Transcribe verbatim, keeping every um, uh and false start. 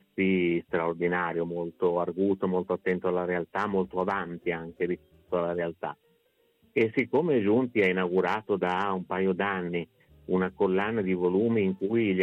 sì, straordinario, molto arguto, molto attento alla realtà, molto avanti anche rispetto alla realtà. E siccome Giunti ha inaugurato da un paio d'anni una collana di volumi in cui gli